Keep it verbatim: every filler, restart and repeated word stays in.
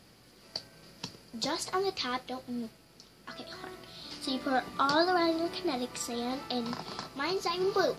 just on the top. Don't, okay, hold on. So you pour it all around your kinetic sand, and mine's not even blue.